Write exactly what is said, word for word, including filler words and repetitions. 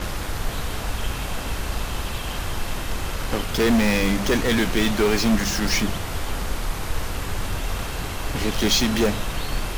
Ok, mais quel est le pays d'origine du sushi? Réfléchis bien.